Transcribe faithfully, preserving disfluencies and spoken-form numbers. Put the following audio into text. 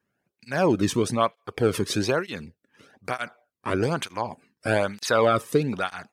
no, this was not a perfect cesarean, but I learned a lot. Um, so I think that